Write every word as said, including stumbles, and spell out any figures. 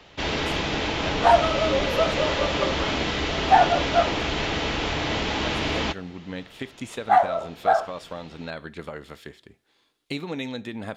Would make fifty-seven thousand first-class runs at an average of over fifty. Even when England didn't have